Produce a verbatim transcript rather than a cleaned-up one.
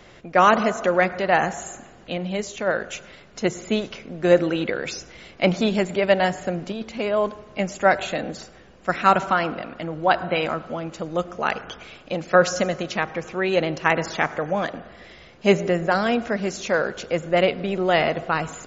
God has directed us in His church to seek good leaders. And He has given us some detailed instructions for how to find them and what they are going to look like in First Timothy chapter three and in Titus chapter one. His design for His church is that it be led by